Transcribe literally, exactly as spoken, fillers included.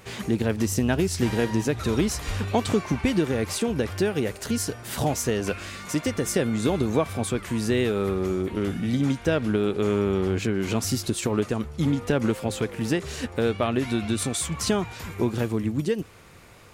Les grèves des scénaristes, les grèves des actrices, entrecoupées de réactions d'acteurs et actrices françaises. C'était assez amusant de voir François Cluzet, euh, euh, l'imitable, euh, je, j'insiste sur le terme imitable François Cluzet, euh, parler de, de son soutien aux grèves hollywoodiennes.